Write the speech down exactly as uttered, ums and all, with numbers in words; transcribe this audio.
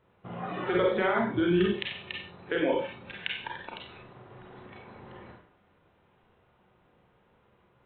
Sébastien, Denis et moi.